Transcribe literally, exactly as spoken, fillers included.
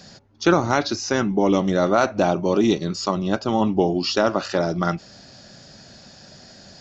چرا هرچه سن بالا می رود درباره انسانیتمان باهوشتر و خردمند